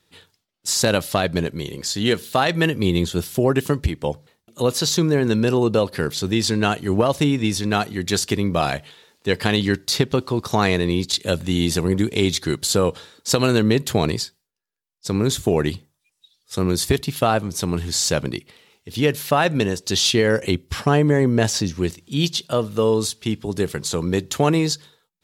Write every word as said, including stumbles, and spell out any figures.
set up five-minute meetings. So you have five-minute meetings with four different people. Let's assume they're in the middle of the bell curve. So these are not your wealthy. These are not your just getting by. They're kind of your typical client in each of these. And we're going to do age groups. So someone in their mid-twenties, someone who's forty, someone who's fifty-five, and someone who's seventy. If you had five minutes to share a primary message with each of those people different, so mid-twenties,